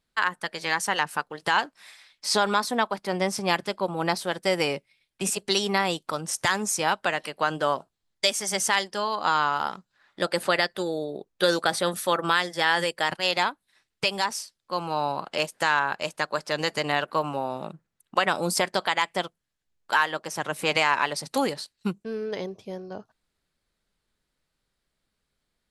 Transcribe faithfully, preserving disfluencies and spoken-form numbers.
hasta que llegas a la facultad son más una cuestión de enseñarte como una suerte de disciplina y constancia para que cuando des ese salto a lo que fuera tu, tu educación formal ya de carrera, tengas como esta, esta cuestión de tener como, bueno, un cierto carácter a lo que se refiere a, a los estudios. Mm, entiendo.